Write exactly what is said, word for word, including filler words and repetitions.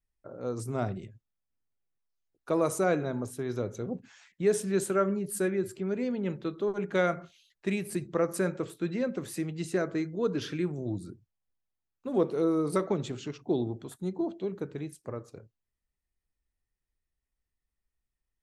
знания. Колоссальная массовизация. Вот если сравнить с советским временем, то только тридцать процентов студентов в семидесятые годы шли в вузы. Ну вот, э, закончивших школу выпускников только тридцать процентов.